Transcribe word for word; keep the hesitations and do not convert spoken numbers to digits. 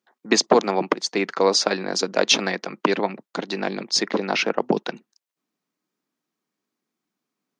Бесспорно, вам предстоит колоссальная задача на этом первом кардинальном цикле нашей работы.